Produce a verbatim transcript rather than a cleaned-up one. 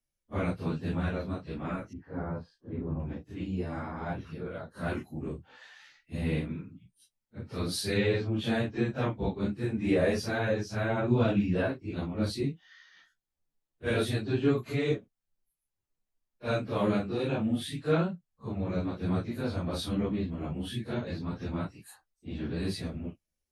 para todo el tema de las matemáticas, trigonometría, álgebra, cálculo. Eh, entonces, mucha gente tampoco entendía esa, esa dualidad, digámoslo así, pero siento yo que, tanto hablando de la música como las matemáticas, ambas son lo mismo, la música es matemática. Y yo le decía